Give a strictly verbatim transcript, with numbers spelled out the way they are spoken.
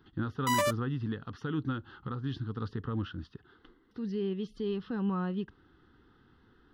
иностранные производители абсолютно различных отраслей промышленности. В студии Вести эф эм Виктор.